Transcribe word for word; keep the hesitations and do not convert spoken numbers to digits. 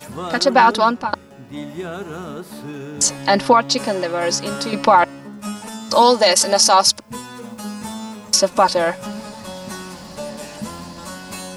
Cut about one pound and four chicken livers in two parts. All this in a saucepan of butter.